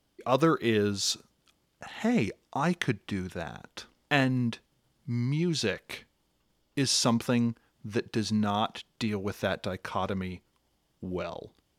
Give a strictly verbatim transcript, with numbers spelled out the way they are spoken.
Other is, hey, I could do that. And music is something that does not deal with that dichotomy well.